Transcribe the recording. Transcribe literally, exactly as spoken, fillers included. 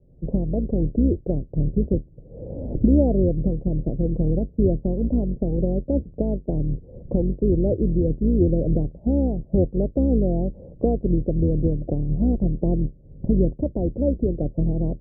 ความมั่นคงที่ปลอดภัยที่สุดเมื่อรวมทองคำสะสมของรัสเซีย สองพันสองร้อยเก้าสิบเก้า ตันของจีนและอินเดียที่อยู่ในอันดับห้า หกและเก้าแล้วก็จะมีจำนวนรวมกว่า ห้าพัน ตันขยับเข้าไปใกล้เคียงกับสหรัฐ